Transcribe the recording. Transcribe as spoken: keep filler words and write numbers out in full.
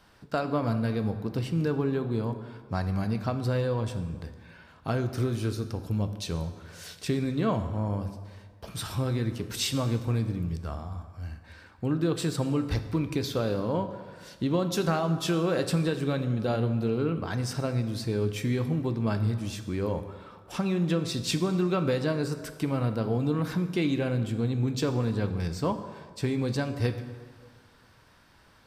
딸과 만나게 먹고 더 힘내보려고요. 많이 많이 감사해요 하셨는데, 아유 들어주셔서 더 고맙죠. 저희는요 어, 풍성하게 이렇게 푸짐하게 보내드립니다. 네. 오늘도 역시 선물 백 분께 쏴요. 이번 주 다음 주 애청자 주간입니다. 여러분들 많이 사랑해 주세요. 주위에 홍보도 많이 해주시고요. 황윤정 씨, 직원들과 매장에서 듣기만 하다가 오늘은 함께 일하는 직원이 문자 보내자고 해서 저희 매장 대표